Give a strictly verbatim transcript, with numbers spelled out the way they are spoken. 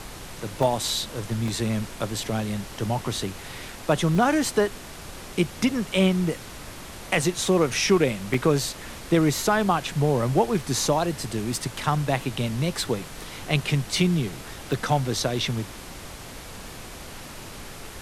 the boss of the Museum of Australian Democracy. But you'll notice that it didn't end as it sort of should end, because there is so much more. And what we've decided to do is to come back again next week and continue the conversation with